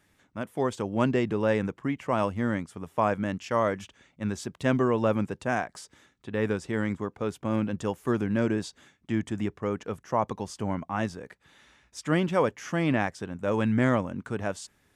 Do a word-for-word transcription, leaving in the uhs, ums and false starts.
That forced a one-day delay in the pretrial hearings for the five men charged in the September eleventh attacks. Today, those hearings were postponed until further notice due to the approach of Tropical Storm Isaac. Strange how a train accident, though, in Maryland could have